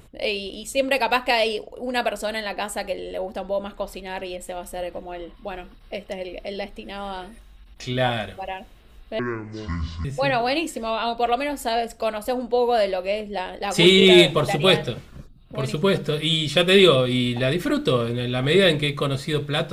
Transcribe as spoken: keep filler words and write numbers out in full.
Y, y siempre capaz que hay una persona en la casa que le gusta un poco más cocinar y ese va a ser como el, bueno, este es el, el destinado a claro. parar. Sí, sí. Bueno, buenísimo, por lo menos sabes, conoces un poco de lo que es la, la sí, cultura. Sí, por supuesto, por buenísimo. supuesto, y ya te digo, y la disfruto en la medida en que he conocido platos